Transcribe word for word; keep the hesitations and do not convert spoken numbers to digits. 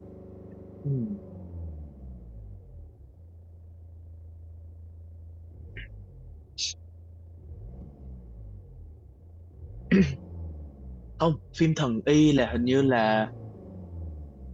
Ừm. Không, phim Thần Y là hình như là